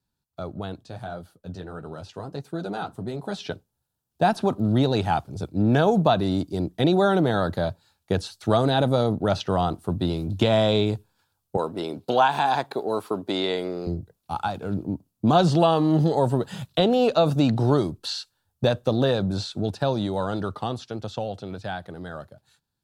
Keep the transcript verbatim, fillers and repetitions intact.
uh, went to have a dinner at a restaurant. They threw them out for being Christian. That's what really happens. Nobody in anywhere in America gets thrown out of a restaurant for being gay or being black or for being I don't, Muslim or for any of the groups that the libs will tell you are under constant assault and attack in America.